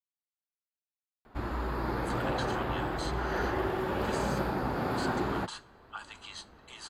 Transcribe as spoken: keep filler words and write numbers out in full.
For the next three years, this settlement, I think, is is